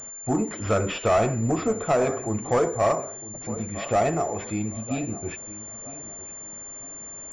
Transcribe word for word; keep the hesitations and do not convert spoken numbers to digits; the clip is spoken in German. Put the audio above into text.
Buntsandstein, Muschelkalk und Keuper sind die Gesteine, aus denen die Gegend besteht.